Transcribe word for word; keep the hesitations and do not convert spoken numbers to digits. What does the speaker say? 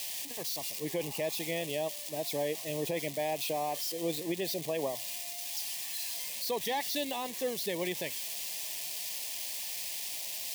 or something. We couldn't catch again. Yep, that's right. And we're taking bad shots. It was we just didn't play well. So Jackson on Thursday, what do you think?